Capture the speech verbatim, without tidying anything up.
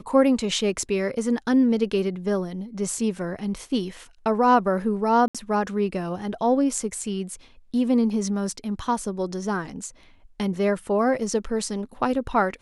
according to Shakespeare, is an unmitigated villain, deceiver, and thief, a robber who robs Rodrigo and always succeeds even in his most impossible designs, and therefore is a person quite apart